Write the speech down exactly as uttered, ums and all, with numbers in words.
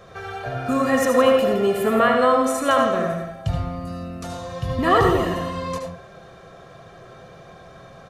Who has awakened me from my long slumber? Nadia!